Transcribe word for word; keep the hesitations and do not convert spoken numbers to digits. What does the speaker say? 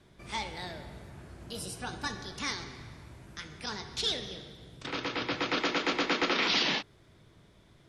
Hello, this is from Funky Town. I'm gonna kill you.